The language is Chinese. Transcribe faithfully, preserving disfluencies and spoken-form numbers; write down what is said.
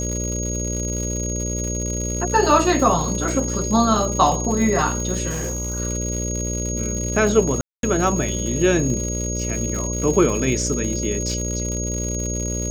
它更多是一种就是普通的保护欲啊，就是，嗯，但是我的基本上每一任前女友都会有类似的一些情节。